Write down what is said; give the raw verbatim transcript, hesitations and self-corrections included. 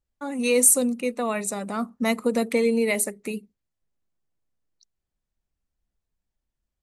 हाँ, ये सुन के तो और ज्यादा मैं खुद अकेली नहीं रह सकती।